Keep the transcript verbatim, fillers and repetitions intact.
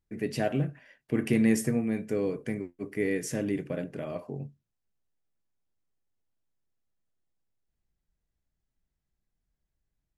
de charla, porque en este momento tengo que salir para el trabajo.